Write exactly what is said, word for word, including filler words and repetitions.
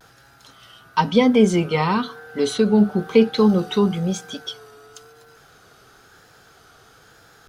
À bien des égards, le second couplet tourne autour du mystique.